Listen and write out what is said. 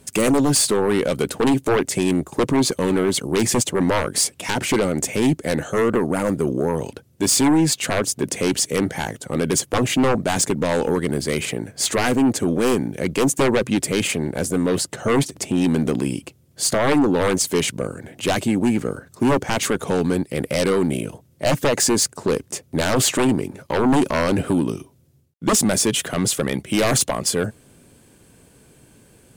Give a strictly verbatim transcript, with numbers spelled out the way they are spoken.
Scandalous story of the twenty fourteen Clippers owner's racist remarks captured on tape and heard around the world. The series charts the tape's impact on a dysfunctional basketball organization striving to win against their reputation as the most cursed team in the league. Starring Lawrence Fishburne, Jackie Weaver, Cleopatra Coleman, and Ed O'Neill. F X's Clipped, now streaming only on Hulu. This message comes from N P R sponsor